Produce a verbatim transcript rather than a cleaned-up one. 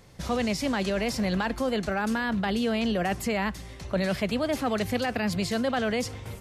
Jóvenes y mayores en el marco del programa Balioen Loratzea, con el objetivo de favorecer la transmisión de valores